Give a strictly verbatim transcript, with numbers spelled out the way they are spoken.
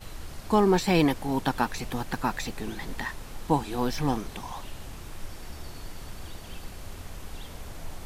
kolmas heinäkuuta kaksituhattakaksikymmentä. Pohjois-Lontoo.